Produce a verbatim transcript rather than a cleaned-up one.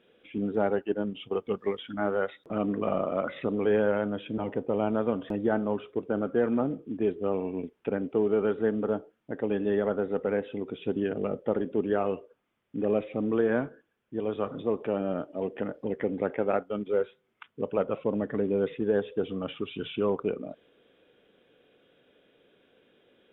fins ara que eren sobretot relacionades amb l'Assemblea Nacional Catalana, doncs ja no els portem a terme. Des del trenta-u de desembre a Calella ja va desaparèixer el que seria la territorial de l'Assemblea i aleshores el que, el que, el que ens ha quedat doncs, és la plataforma Calella Decideix, que és una associació que